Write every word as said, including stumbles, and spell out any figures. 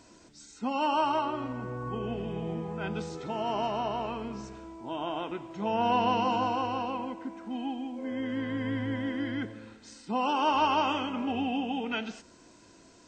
Sun, moon, and stars are dark to me. Sun, moon, and stars